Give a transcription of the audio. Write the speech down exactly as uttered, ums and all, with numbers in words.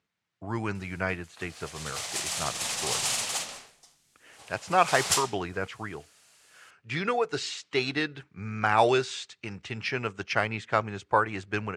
ruin the United States of America if not destroyed. That's not hyperbole, that's real. Do you know what the stated Maoist intention of the Chinese Communist Party has been when